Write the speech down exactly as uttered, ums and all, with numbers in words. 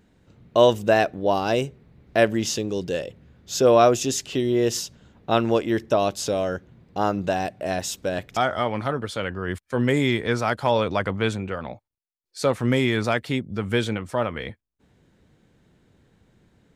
of that why every single day. So I was just curious on what your thoughts are on that aspect. I, I one hundred percent agree. For me, is I call it like a vision journal. So for me is I keep the vision in front of me.